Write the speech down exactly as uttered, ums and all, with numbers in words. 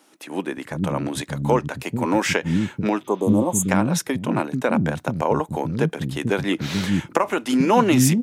tivù dedicato alla musica colta, che conosce molto Don La Scala, ha scritto una lettera aperta a Paolo Conte per chiedergli proprio di non esibire